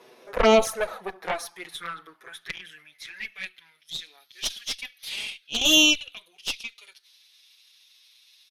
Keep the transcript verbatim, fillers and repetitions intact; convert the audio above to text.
красных. В этот раз перец у нас был просто изумительный, поэтому взяла две штучки. И огурчики